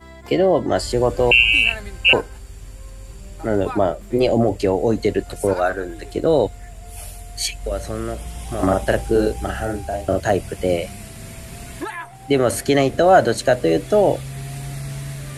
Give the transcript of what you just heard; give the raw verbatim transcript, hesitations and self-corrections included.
けど、まあ仕事を、なんだ、まあ、に重きを置いてるところがあるんだけど、シコはそんな、まあ、全く、まあ、反対のタイプで、でも好きな人はどっちかというと、